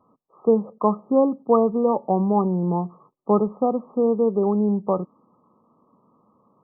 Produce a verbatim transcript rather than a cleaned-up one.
Se escogió el pueblo homónimo por ser sede de un importante